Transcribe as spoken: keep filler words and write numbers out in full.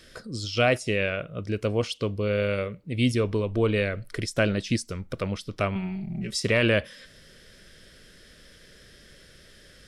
сжатие для того, чтобы видео было более кристально чистым, потому что там в сериале